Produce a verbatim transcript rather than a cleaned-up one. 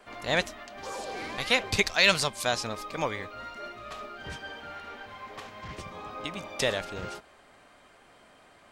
Damn it. I can't pick items up fast enough. Come over here. You'd be dead after that.